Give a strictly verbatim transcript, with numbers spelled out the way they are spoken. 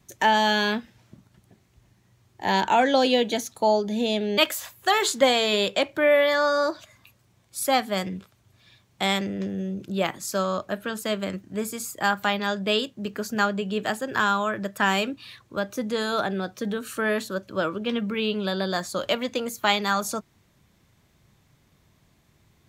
uh, uh, our lawyer just called him next Thursday, April seventh. And yeah, so April seventh, this is a final date, because now they give us an hour, the time, what to do and what to do first, what, what we're gonna bring, la la la. So everything is final. So